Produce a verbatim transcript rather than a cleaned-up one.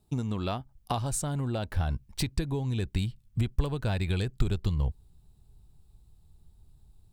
നിന്നുള്ള അഹസാനുള്ള ഖാൻ ചിറ്റഗോങ്ങിലെത്തി വിപ്ലവകാരികളെ തുരത്തുന്നു.